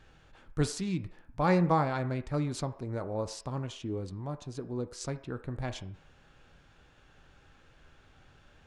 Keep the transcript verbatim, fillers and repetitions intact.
Proceed. By and by I may tell you something that will astonish you as much as it will excite your compassion.